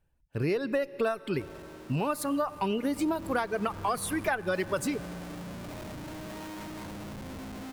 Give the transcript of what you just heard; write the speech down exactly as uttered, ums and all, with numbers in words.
railway क्लर्कले मसँग अंग्रेजीमा कुरा गर्न अस्वीकार गरेपछि